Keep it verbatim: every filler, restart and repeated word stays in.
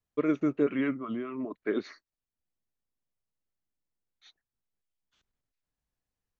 Corres este riesgo al ir al motel.